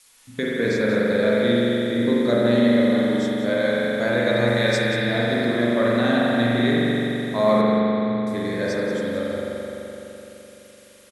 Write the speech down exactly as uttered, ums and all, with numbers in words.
फिर प्रेशर रहता है यार कि इनको करना ही है करना कुछ। पह- पहले का था कि ऐसा नहीं यार कि तुम्हें पढ़ना है अपने के लिए और के लिए, ऐसा कुछ होता था।